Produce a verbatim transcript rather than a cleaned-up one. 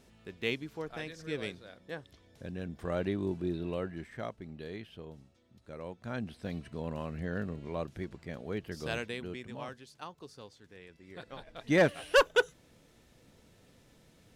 the day before Thanksgiving. I didn't realize that. Yeah. And then Friday will be the largest shopping day, so we've got all kinds of things going on here, and a lot of people can't wait. They're going Saturday to will be the largest Alka-Seltzer day of the year. Oh. Yes.